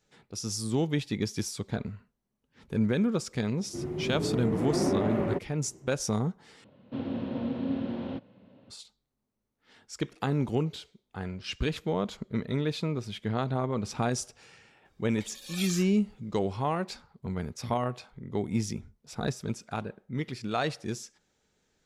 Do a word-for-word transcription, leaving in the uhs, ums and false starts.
dass es so wichtig ist, dies zu kennen. Denn wenn du das kennst, schärfst du dein Bewusstsein und erkennst besser. Es gibt einen Grund, ein Sprichwort im Englischen, das ich gehört habe, und das heißt, when it's easy, go hard, und when it's hard, go easy. Das heißt, wenn es wirklich leicht ist,